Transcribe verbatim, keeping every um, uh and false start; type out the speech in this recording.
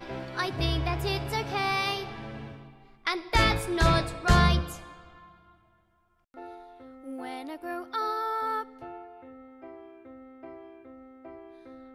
I think that it's okay, and that's not right. When I grow up,